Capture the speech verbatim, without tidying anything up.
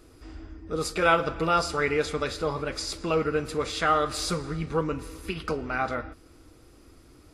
Let us get out of the blast radius where they still haven't exploded into a shower of cerebrum and fecal matter.